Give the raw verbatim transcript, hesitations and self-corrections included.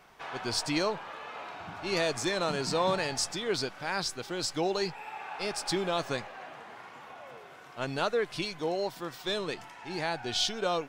with the steal. He heads in on his own and steers it past the Frisk goalie. It's two nothing. Another key goal for Finley. He had the shootout